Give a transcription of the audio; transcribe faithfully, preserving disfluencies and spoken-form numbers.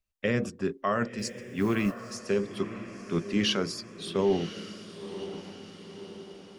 Add the artist Yuri Stevchuk to Tisha's soul.